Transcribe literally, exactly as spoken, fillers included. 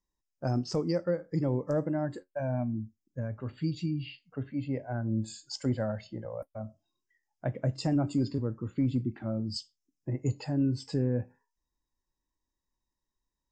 Um, so yeah, er, you know, urban art, um, uh, graffiti, graffiti, and street art. You know, uh, I, I tend not to use the word graffiti because it, it tends to